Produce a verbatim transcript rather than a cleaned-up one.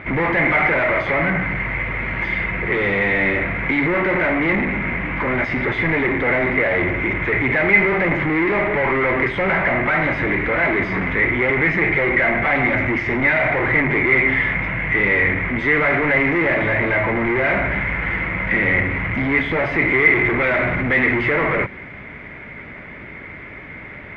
Vota en parte de la persona eh, y vota también con la situación electoral que hay, este, y también vota influido por lo que son las campañas electorales, este, y hay veces que hay campañas diseñadas por gente que eh, lleva alguna idea en la, en la comunidad, eh, y eso hace que este, pueda beneficiar o perjudicar.